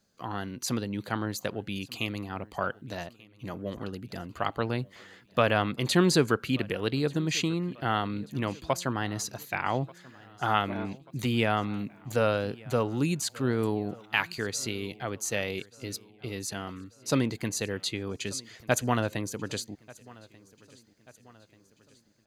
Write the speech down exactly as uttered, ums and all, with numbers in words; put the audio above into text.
on some of the newcomers that will be camming out a part that, you know, won't really be done properly. But um, in terms of repeatability of the machine, um, you know, plus or minus a thou, um, the um, the the lead screw accuracy, I would say, is is um, something to consider too. Which is that's one of the things that we're just